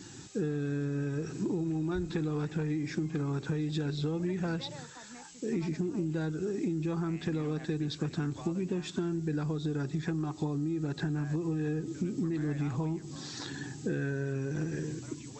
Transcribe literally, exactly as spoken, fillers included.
عموما تلاوت‌های ایشون تلاوت‌های جذابی هست. ایشون در اینجا هم تلاوت نسبتاً خوبی داشتن به لحاظ ردیف مقامی و تنوع ملودی ها.